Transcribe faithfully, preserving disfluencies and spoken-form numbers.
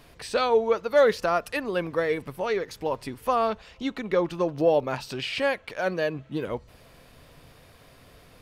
So, at the very start, in Limgrave, before you explore too far, you can go to the War Master's shack, and then, you know,